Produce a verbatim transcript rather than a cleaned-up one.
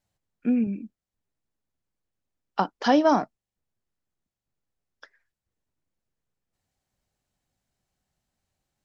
うん。あ、台湾。